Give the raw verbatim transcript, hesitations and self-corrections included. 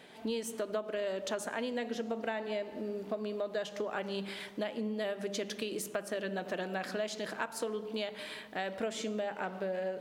Nie jest to dobry czas ani na grzybobranie pomimo deszczu, ani na inne wycieczki i spacery na terenach leśnych. Absolutnie prosimy, aby